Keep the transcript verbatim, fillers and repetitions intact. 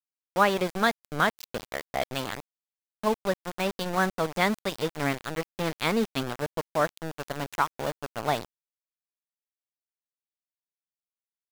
Why, it is much, much bigger, said Nan. Hopeless of making one so densely ignorant understand anything of the proportions of the metropolis of the lake.